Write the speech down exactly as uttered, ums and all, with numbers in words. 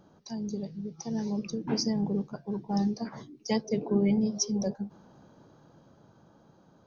gutangiza ibitaramo byo kuzenguruka u Rwanda byateguwe n'itsinda Gakondo